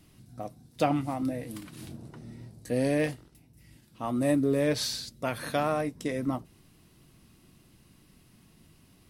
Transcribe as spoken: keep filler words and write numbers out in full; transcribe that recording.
Dat tam haneen. Ke haneen les tachai ke na.